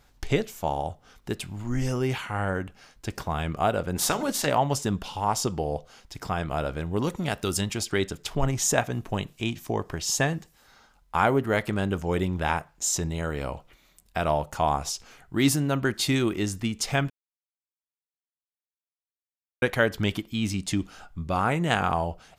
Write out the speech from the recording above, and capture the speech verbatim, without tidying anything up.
pitfall that's really hard to climb out of, and some would say almost impossible to climb out of. And we're looking at those interest rates of twenty-seven point eight four percent. I would recommend avoiding that scenario at all costs. Reason number two is the temptation. Credit cards make it easy to buy now